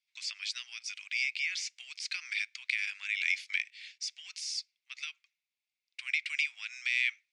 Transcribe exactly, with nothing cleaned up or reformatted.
को समझना बहुत ज़रूरी है कि यार स्पोर्ट्स का महत्व क्या है हमारी लाइफ में। स्पोर्ट्स मतलब ट्वेंटी ट्वेंटी वन में